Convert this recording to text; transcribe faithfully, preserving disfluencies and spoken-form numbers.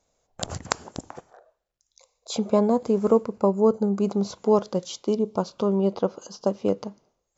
чемпионат европы по водным видам спорта четыре по сто метров эстафета